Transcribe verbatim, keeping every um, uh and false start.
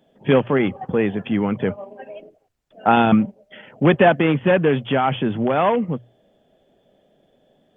Feel free, please, if you want to. Um, with that being said, there's Josh as well.